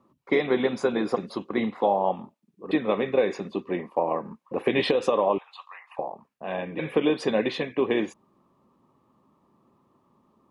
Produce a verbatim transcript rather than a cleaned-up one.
Kane Williamson is in supreme form. Sachin Ravindra is in supreme form. The finishers are all in supreme form. And Glenn Phillips, in addition to his